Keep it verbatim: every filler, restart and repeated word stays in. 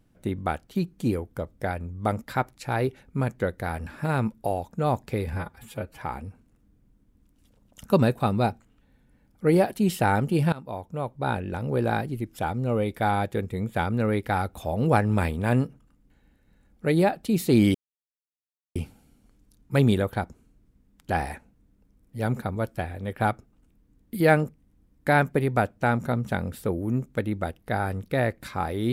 ปฏิบัติที่เกี่ยวกับการบังคับใช้มาตรการห้ามออกนอกเคหสถานก็หมายความว่าระยะที่สามที่ห้ามออกนอกบ้านหลังเวลา ยี่สิบสามนาฬิกาจนถึง สามนาฬิกาของวันใหม่นั้นระยะที่สี่ไม่มีแล้วครับแต่ย้ำคำว่าแต่นะครับยังการปฏิบัติตามคำสั่งศูนย์ปฏิบัติการแก้ไข